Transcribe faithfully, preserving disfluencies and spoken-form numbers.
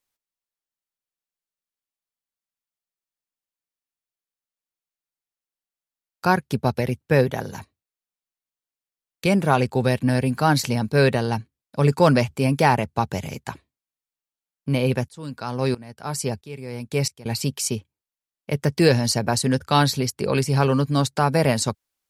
Karkkipaperit pöydällä. Kenraalikuvernöörin kanslian pöydällä oli konvehtien käärepapereita. Ne eivät suinkaan lojuneet asiakirjojen keskellä siksi, että työhönsä väsynyt kanslisti olisi halunnut nostaa verensokkeria